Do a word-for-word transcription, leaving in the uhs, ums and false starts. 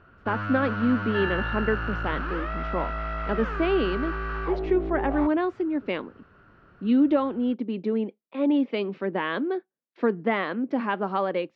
That's not you being one hundred percent in control. Now, the same is true for everyone else in your family. You don't need to be doing anything for them, for them to have the holiday